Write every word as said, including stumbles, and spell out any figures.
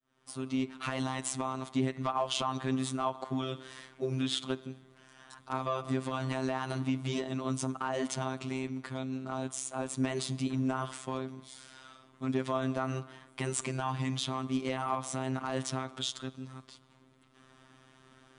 So die Highlights waren, auf die hätten wir auch schauen können, die sind auch cool, unbestritten. Aber wir wollen ja lernen, wie wir in unserem Alltag leben können, als, als Menschen, die ihm nachfolgen. Und wir wollen dann ganz genau hinschauen, wie er auch seinen Alltag bestritten hat.